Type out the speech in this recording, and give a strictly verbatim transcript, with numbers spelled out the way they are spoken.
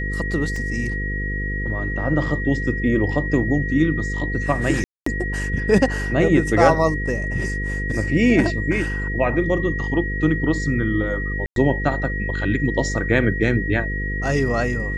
خط الوسط تقيل. ما انت عندك خط وسط تقيل وخط هجوم تقيل، بس خط دفاع ميت. ميت بجد. عملت يعني. مفيش مفيش وبعدين برضو انت خروج توني كروس من المنظومه بتاعتك مخليك متاثر جامد جامد يعني. ايوه ايوه